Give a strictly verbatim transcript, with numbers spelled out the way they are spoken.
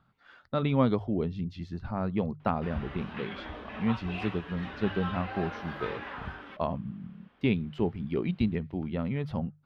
那另外一个互文性，其实它用大量的电影类型，因为其实这个跟这跟它过去的嗯电影作品有一点点不一样，因为从